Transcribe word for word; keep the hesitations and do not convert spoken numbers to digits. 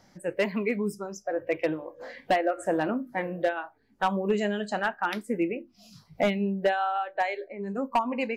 ಅನ್ಸುತ್ತೆ ನಮ್ಗೆ goose bumps ಬರುತ್ತೆ ಕೆಲವು ಡೈಲಾಗ್ಸ್ ಎಲ್ಲಾನು. ಅಂಡ್ ನಾವು ಮೂರು ಜನನು ಚೆನ್ನಾಗಿ ಕಾಣಿಸಿದೀವಿ. ಅಂಡ್ ಡೈಲ್ ಏನದು ಕಾಮಿಡಿ